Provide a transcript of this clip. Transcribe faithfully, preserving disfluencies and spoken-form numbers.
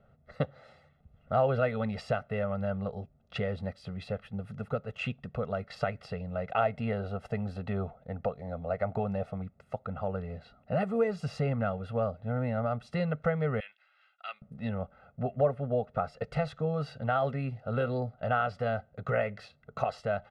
I always like it when you sat there on them little chairs next to reception. They've, they've got the cheek to put like sightseeing, like ideas of things to do in Buckingham. Like I'm going there for me fucking holidays. And everywhere's the same now as well. You know what I mean? I'm, I'm staying in the Premier Inn. Um, you know, what, what if we walked past a Tesco's, an Aldi, a Lidl, an Asda, a Greggs, a Costa,